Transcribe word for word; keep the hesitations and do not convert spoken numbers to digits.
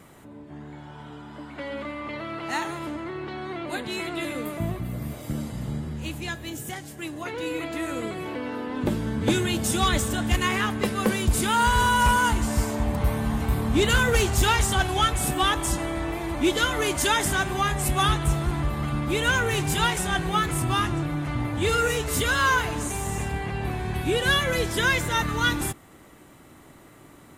What do you do? If you have been set free, what do you do? You rejoice. So can I help people rejoice? You don't rejoice on one spot. You don't rejoice on one spot. You don't rejoice on one spot. You rejoice. You don't rejoice on one spot.